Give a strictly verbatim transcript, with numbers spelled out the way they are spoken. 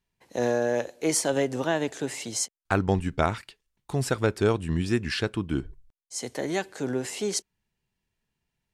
Euh, et ça va être vrai avec le fils. Alban Duparc, conservateur du musée du Château d'Eu. C'est-à-dire que le fils